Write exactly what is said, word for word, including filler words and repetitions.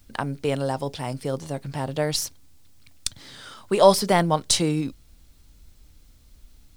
and being a level playing field with their competitors. We also then want to